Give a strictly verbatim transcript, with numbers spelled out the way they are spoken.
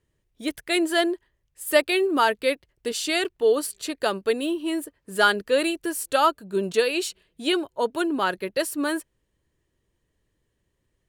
یِتھ کٔنۍ زَن سیکنڈ مارکیٹ تہٕ شیئر پوسٹ چھِ کمپنی ہٕنٛز زانٛکٲری تہٕ سٹاک گنجائش یِم اوپن مارکیٹَس منٛز۔